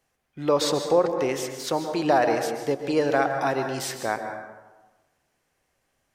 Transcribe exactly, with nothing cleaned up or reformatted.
Los soportes son pilares de piedra arenisca.